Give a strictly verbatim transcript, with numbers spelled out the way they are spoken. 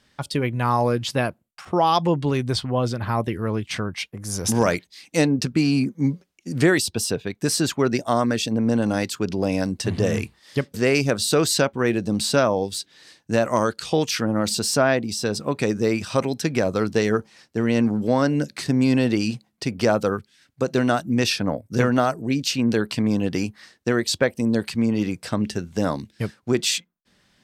have to acknowledge that probably this wasn't how the early church existed. Right. And to be very specific, this is where the Amish and the Mennonites would land today. Mm-hmm. Yep. They have so separated themselves that our culture and our society says, okay, they huddle together. They're they're in one community together, but they're not missional. They're not reaching their community. They're expecting their community to come to them, yep. which